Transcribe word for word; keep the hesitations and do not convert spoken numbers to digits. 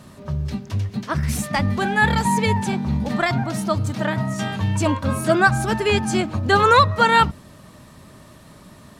Ах, встать бы на рассвете, убрать бы в стол тетрадь. Тем, кто за нас в ответе, давно пора.